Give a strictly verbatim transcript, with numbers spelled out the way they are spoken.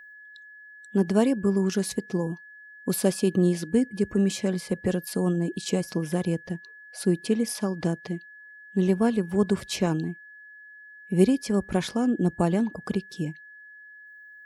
На дворе было уже светло. У соседней избы, где помещались операционная и часть лазарета, суетились солдаты, наливали воду в чаны. Веретьева прошла на полянку к реке.